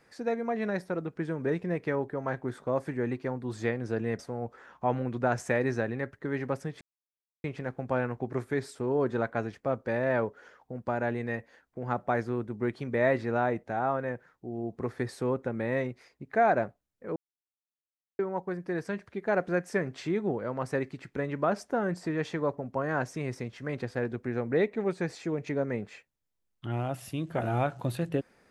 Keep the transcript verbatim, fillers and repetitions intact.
Você deve imaginar a história do Prison Break, né? Que é o que é o Michael Scofield ali, que é um dos gênios ali, né? São ao mundo das séries ali, né? Porque eu vejo bastante gente, né, comparando com o professor de La Casa de Papel, comparar ali, né, com o rapaz do, do Breaking Bad lá e tal, né? O professor também. E, cara. É uma coisa interessante porque, cara, apesar de ser antigo, é uma série que te prende bastante. Você já chegou a acompanhar, assim, recentemente, a série do Prison Break ou você assistiu antigamente? Ah, sim, cara, ah, com certeza.